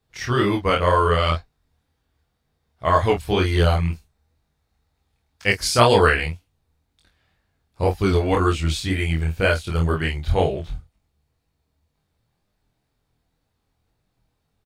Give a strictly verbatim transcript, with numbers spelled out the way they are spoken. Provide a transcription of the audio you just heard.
true, but are uh, are hopefully um, accelerating. Hopefully the water is receding even faster than we're being told.